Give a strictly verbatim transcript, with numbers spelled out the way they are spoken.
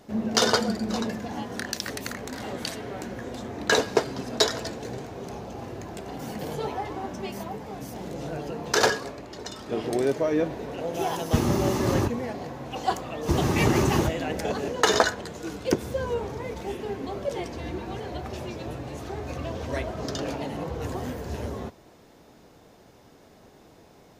There's a way for you? Yeah. And like, like, come here. Every time. It's so hard because they're looking at you and you want to look to see what's in the store, but you don't. Right.